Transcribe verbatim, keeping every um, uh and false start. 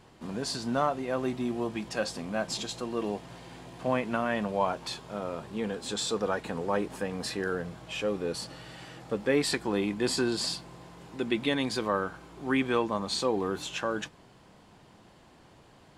And this is not the L E D we'll be testing. That's just a little zero point nine watt uh, unit, just so that I can light things here and show this. But basically, this is the beginnings of our rebuild on the solar. It's charged.